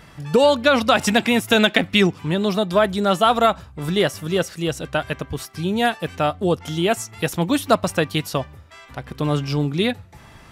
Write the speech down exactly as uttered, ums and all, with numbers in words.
Долго ждать, и наконец-то я накопил. Мне нужно два динозавра в лес, в лес, в лес. Это, это пустыня, это от лес. Я смогу сюда поставить яйцо? Так, это у нас джунгли.